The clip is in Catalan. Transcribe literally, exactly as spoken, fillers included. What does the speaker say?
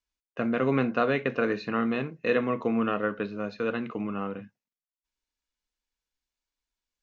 També argumentava que tradicionalment era molt comuna la representació de l'any com un arbre.